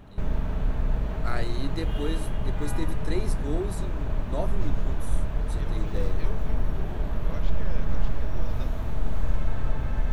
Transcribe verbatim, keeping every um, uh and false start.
Aí depois, depois teve três gols em nove minutos, pra você ter ideia. Eu vi um gol, eu acho que é, acho que é do